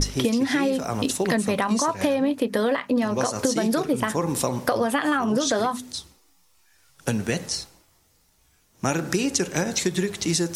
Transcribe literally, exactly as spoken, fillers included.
khiến hay cần phải đóng góp thêm ấy, thì tớ lại nhờ cậu tư vấn giúp thì sao? Cậu có sẵn lòng giúp tớ không? Een wet, maar beter uitgedrukt is het